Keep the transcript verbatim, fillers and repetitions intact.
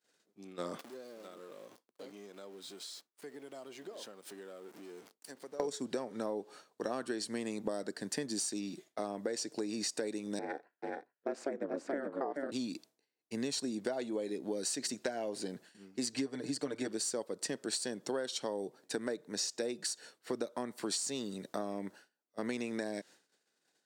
No, yeah. not at all. Again, that was just figuring it out as you go. Trying to figure it out, yeah. And for those who don't know what Andre's meaning by the contingency, um, basically he's stating that let's say the repair cost he initially evaluated was sixty thousand dollars. Mm-hmm. He's given he's going to give himself a ten percent threshold to make mistakes for the unforeseen, um, uh, meaning that